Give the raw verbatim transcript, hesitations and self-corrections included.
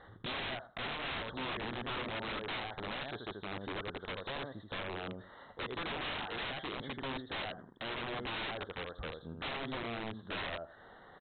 It actually introduced that as the first person. Now you use the